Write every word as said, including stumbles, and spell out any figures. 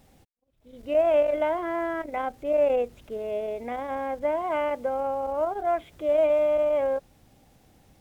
Geela na pieczkie na zadorożkie.